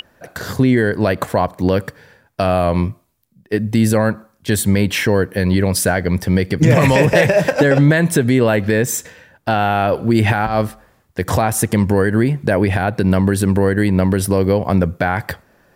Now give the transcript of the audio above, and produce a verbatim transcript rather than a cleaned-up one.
clear, like cropped look. Um, it, these aren't just made short and you don't sag them to make it normal. Yeah. They're meant to be like this. Uh, we have the classic embroidery that we had, the numbers embroidery, numbers logo on the back